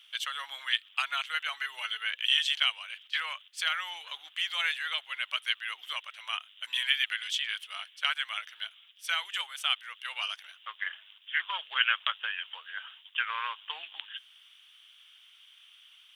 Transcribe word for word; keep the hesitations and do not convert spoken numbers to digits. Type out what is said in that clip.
ချောချောမုံမေအာနာလွှဲပြောင်းပေးဖို့ကလည်းပဲအရေးကြီးလာပါတယ်ဒီတော့ဆရာတို့အခုပြီးသွားတဲ့ရွေးကောက်ပွဲနဲ့ပတ်သက်ပြီးတော့ဥစွာပထမအမြင်လေးတွေပဲလို့ရှိတယ်ဆိုတာကြားကြပါတယ်ခင်ဗျဆရာဦးကျော်ဝင်းစပြီးတော့ပြောပါလားခင်ဗျဟုတ်ကဲ့ရွေးကောက်ပွဲနဲ့ပတ်သက်ရင်ပေါ့ဗျာကျွန်တော်တို့သုံးခု